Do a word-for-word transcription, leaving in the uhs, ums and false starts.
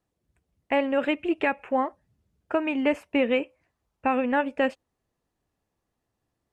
Elle ne répliqua point, comme il l'espérait, par une invitation.